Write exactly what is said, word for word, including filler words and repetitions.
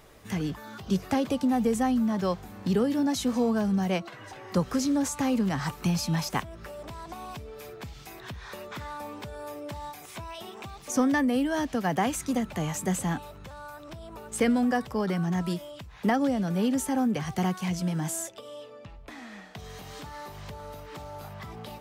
たり立体的なデザインなどいろいろな手法が生まれ、独自のスタイルが発展しました。そんなネイルアートが大好きだった安田さん。専門学校で学び、名古屋のネイルサロンで働き始めます。